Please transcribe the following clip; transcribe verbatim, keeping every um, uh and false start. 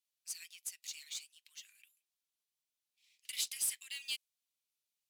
Vsadit se při hašení požáru. Držte se ode mě!